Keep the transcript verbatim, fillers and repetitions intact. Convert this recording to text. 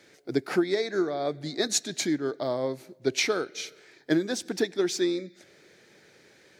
the creator of, the institutor of the church. And in this particular scene,